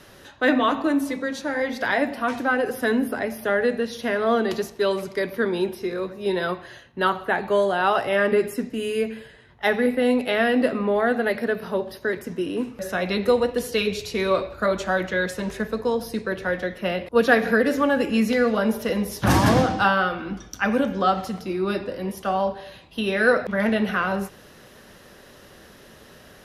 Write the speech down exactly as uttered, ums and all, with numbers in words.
My Mach one Supercharged, I have talked about it since I started this channel, and it just feels good for me to, you know, knock that goal out and it to be everything and more than I could have hoped for it to be. So I did go with the Stage two Pro Charger Centrifugal Supercharger Kit, which I've heard is one of the easier ones to install. Um, I would have loved to do the install here. Brandon has